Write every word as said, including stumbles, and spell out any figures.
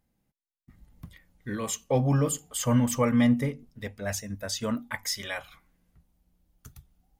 Los óvulos son usualmente de placentación axilar.